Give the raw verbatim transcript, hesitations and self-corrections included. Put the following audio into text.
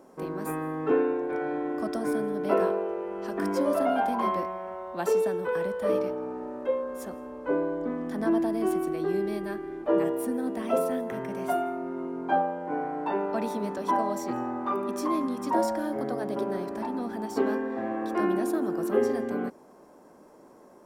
っています。こと座のベガ、白鳥座のデネブ、鷲座のアルタイル。そう、七夕伝説で有名な夏の大三角です。織姫と彦星、一年に一度しか会うことができない二人のお話はきっと皆さんもご存知だと思います。